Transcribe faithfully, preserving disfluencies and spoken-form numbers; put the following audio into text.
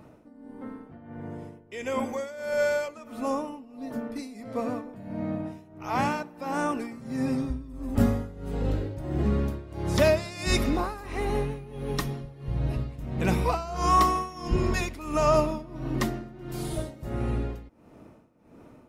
In a world of lonely people, I found you. Take my hand and hold me close.